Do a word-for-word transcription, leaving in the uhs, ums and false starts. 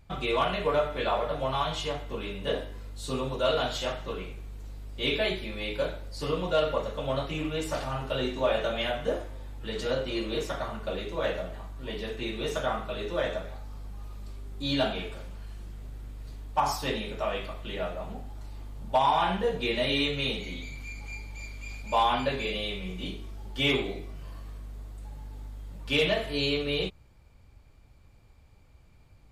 ගෙවන්නේ ගොඩක් වෙලාවට මොන අංශයක් තුලින්ද? සුළු මුදල් අංශයක් තුලින්. ඒකයි කිව්වේ ඒක සුළු මුදල් පොතක මොන තීරුවේ සටහන් කළ යුතු අයතමයක්ද? ලෙජර් තීරුවේ සටහන් කළ යුතු අයතමයක්. ලෙජර් තීරුවේ සටහන් කළ යුතු අයතමයක්. ඊළඟ එක. පස්වෙනි එක තව එකක් ලියාගමු. භාණ්ඩ ගෙන ඒමේදී භාණ්ඩ ගෙන ඒමේදී ගෙවූ ගෙන ඒමේ